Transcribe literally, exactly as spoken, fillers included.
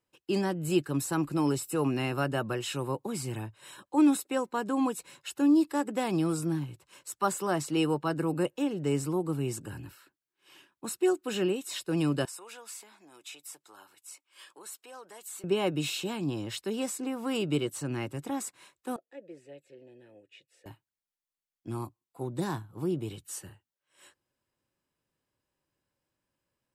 и над Диком сомкнулась темная вода большого озера, он успел подумать, что никогда не узнает, спаслась ли его подруга Эльда из логова изганов. Успел пожалеть, что не удосужился научиться плавать. Успел дать себе обещание, что если выберется на этот раз, то обязательно научится. Но куда выберется?